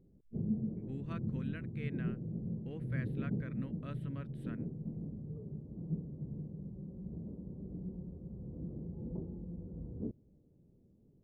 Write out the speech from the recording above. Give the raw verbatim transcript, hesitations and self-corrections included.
ਬੂਹਾ ਖੋਲ੍ਹਣ ਕੇ ਨਾ ਉਹ ਫੈਸਲਾ ਕਰਨੋਂ ਅਸਮਰਥ ਸਨ।